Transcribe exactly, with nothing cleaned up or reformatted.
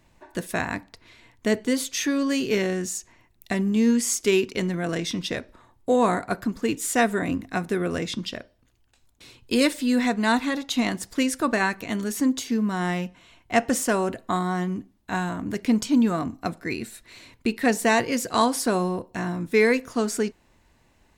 the fact that this truly is a new state in the relationship or a complete severing of the relationship. If you have not had a chance, please go back and listen to my episode on um, the continuum of grief, because that is also um, very closely